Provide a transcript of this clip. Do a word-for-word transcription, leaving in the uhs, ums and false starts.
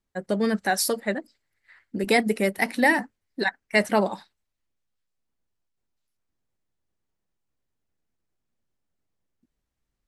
الطابونة بتاع الصبح ده بجد كانت أكلة. لا كانت روعة.